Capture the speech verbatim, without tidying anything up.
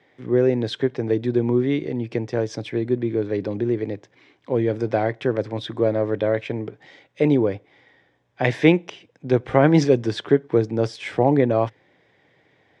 really in the script and they do the movie and you can tell it's not really good because they don't believe in it, or you have the director that wants to go another direction. But anyway, I think the problem is that the script was not strong enough.